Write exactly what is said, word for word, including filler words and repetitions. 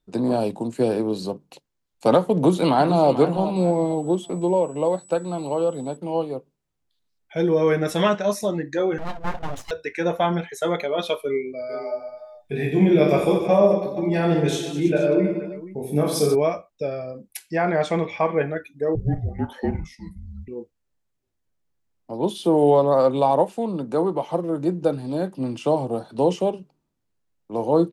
الدنيا هيكون فيها ايه بالظبط. فناخد جزء جزء معانا درهم معانا. وجزء دولار، لو احتاجنا نغير هناك نغير. حلو قوي. انا سمعت اصلا ان الجو هناك برضه مش قد كده، فاعمل حسابك يا باشا في ال- في الهدوم اللي هتاخدها تكون يعني مش تقيله قوي، وفي نفس الوقت آه، يعني عشان الحر هناك الجو بيبقى حر شويه. بص، هو أنا اللي اعرفه ان الجو يبقى حر جدا هناك من شهر حداشر لغاية